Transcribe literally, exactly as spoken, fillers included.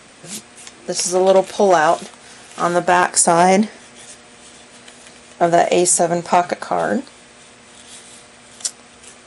This is a little pull-out on the back side of that A seven pocket card.